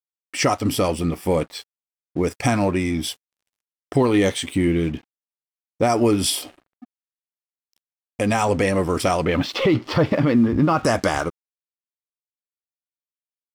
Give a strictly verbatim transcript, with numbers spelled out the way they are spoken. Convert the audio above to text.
shot themselves in the foot with penalties, poorly executed. That was an Alabama versus Alabama State. I mean, not that bad.